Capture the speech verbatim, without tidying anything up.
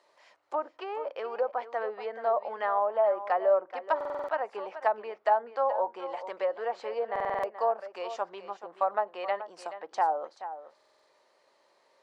¿Por qué Europa está viviendo una ola de calor? ¿Qué pasa para que les cambie tanto o que las temperaturas lleguen a récords que ellos mismos informan que eran insospechados?